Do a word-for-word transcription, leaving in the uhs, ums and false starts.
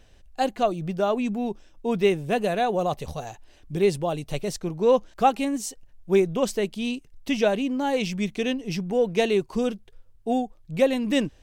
ئەرکاوی بداوی بوو و دێ vegere welatê xwe. Birêzbalî tekez kir got Calkins wê dostekî ticarî nayê ji bîrkirin ji bo gelê Kurd û gelên din